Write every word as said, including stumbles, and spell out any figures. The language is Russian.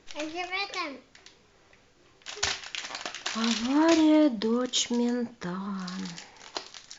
Авария, дочь мента.